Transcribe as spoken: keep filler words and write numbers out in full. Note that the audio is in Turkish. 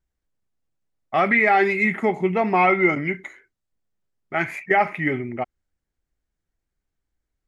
Abi yani ilkokulda mavi önlük. Ben siyah giyiyordum galiba.